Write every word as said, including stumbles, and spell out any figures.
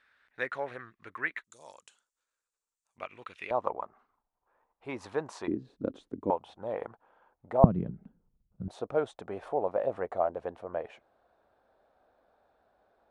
They call him the Greek god. But look at the other one. He's Vinces, that's the god's name, guardian, and supposed to be full of every kind of information.